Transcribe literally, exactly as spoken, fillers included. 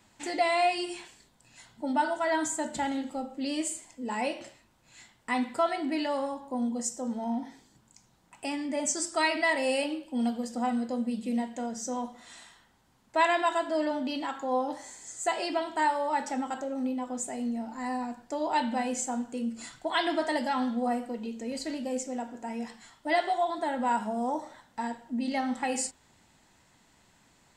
today. Kung bago ka lang sa channel ko, please like and comment below kung gusto mo. And then subscribe na rin kung nagustuhan mo tong video na to. So, para makatulong din ako sa ibang tao at siya makatulong din ako sa inyo uh, to advise something kung ano ba talaga ang buhay ko dito. Usually guys, wala po tayo. Wala po akong trabaho at bilang high school